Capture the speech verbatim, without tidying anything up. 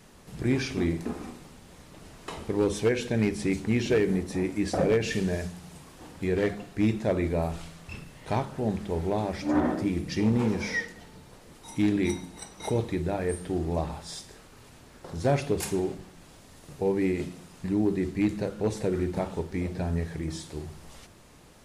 prišli prvosveštenici i književnici i starešine i rek, pitali ga kakvom to vlašću ti činiš ili ko ti daje tu vlast. Zašto su ovi ljudi pita, postavili tako pitanje Hristu?